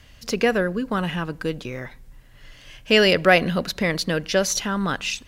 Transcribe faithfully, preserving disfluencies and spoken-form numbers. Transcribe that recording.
Together, we want to have a good year. Haley at Brighton hopes parents know just how much